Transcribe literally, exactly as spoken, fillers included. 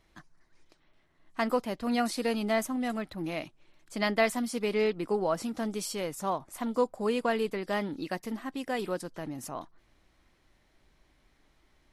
한국 대통령실은 이날 성명을 통해 지난달 삼십일일 미국 워싱턴 디씨에서 삼국 고위 관리들 간 이 같은 합의가 이루어졌다면서